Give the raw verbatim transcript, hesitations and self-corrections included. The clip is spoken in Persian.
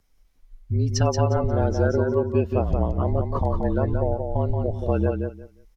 می‌توانم نظر او را بفهمم، اما کاملا با آن مخالفم.